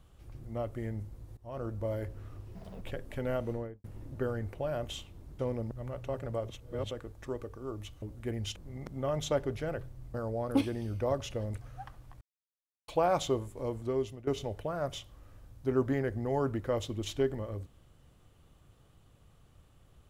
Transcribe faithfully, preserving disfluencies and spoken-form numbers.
not being honored by ca- cannabinoid-bearing plants. I'm not talking about psychotropic herbs. Getting st- non-psychogenic marijuana or getting your dog stoned. Class of, of those medicinal plants that are being ignored because of the stigma of